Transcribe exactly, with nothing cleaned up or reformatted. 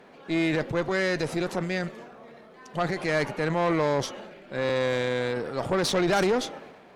Y después pues deciros también, Juanje, que, que tenemos los, eh, los jueves solidarios,